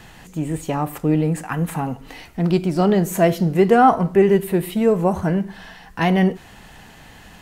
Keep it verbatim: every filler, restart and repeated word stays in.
Dieses Jahr Frühlingsanfang. Dann geht die Sonne ins Zeichen Widder und bildet für vier Wochen einen